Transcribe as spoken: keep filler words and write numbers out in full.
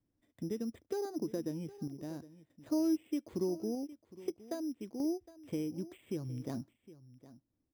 근데 좀 특별한 고사장이 있습니다. 서울시 구로구 십삼 지구 제육 시험장.